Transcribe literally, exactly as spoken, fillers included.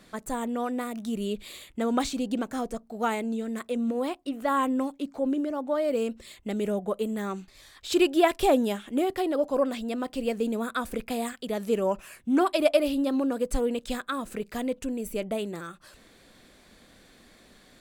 matano na ngiri, namo maciringi makahota kugayanio na imwe, ithano, ikumi, mirongo iri na mirongo ina. Ciringi ya Kenya nĩ ĩkaine gũkorwo na hinya makĩria thĩinĩ wa Afrika ya irathĩro, no ĩrĩa ĩrĩ hinya mũno gĩtarũ-inĩ kĩa Afrika nĩ Tunisia Dinar.